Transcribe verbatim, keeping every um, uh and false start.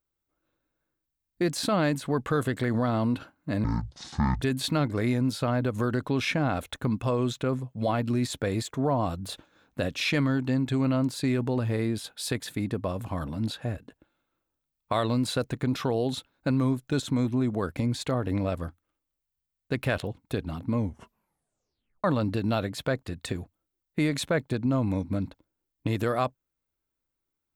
Its sides were perfectly round and fitted snugly inside a vertical shaft composed of widely spaced rods that shimmered into an unseeable haze six feet above Harlan's head. Harlan set the controls and moved the smoothly working starting lever. The kettle did not move. Harlan did not expect it to. He expected no movement, neither up